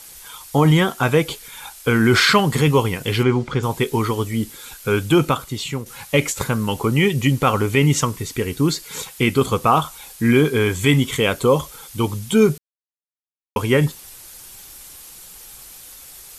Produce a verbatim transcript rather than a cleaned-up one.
en lien avec euh, le chant grégorien. Et je vais vous présenter aujourd'hui euh, deux partitions extrêmement connues. D'une part, le Veni Sancte Spiritus, et d'autre part, le euh, Veni Creator. Donc deux grégoriennes